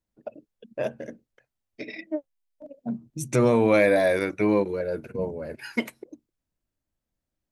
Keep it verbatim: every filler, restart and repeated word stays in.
Estuvo buena, eso, estuvo buena, estuvo buena.